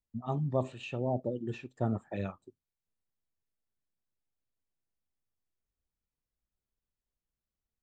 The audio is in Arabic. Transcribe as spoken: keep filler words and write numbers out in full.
من أنظف الشواطئ اللي شفتها أنا في حياتي.